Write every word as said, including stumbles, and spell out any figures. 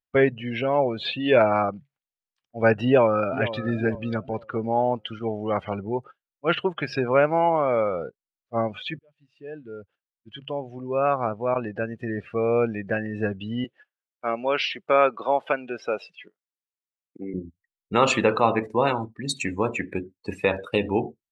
pas être du genre aussi à, on va dire, heu, Dire, acheter des heu habits n'importe comment, toujours vouloir faire le beau. Moi, je trouve que c'est vraiment, heu, enfin, superficiel de de tout le temps vouloir avoir les derniers téléphones, les derniers habits. Enfin, moi, je suis pas grand fan de ça, si tu veux. Mmh. Non, je suis d'accord avec toi et en plus, tu vois, tu peux te faire très beau.